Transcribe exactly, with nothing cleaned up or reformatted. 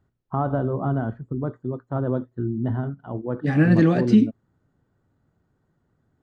هذا لو انا اشوف الوقت الوقت هذا وقت المهن او وقت يعني انا دلوقتي